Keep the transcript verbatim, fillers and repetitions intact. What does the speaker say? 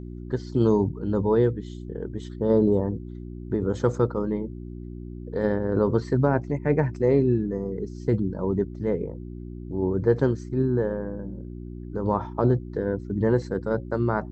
قصة النب- النبوية مش مش خيال يعني، بيبقى شفرة كونية. آه لو بصيت بقى هتلاقي حاجة، هتلاقي ال- السجن أو الابتلاء يعني. وده تمثيل آه لمرحلة آه فقدان السيطرة التامة على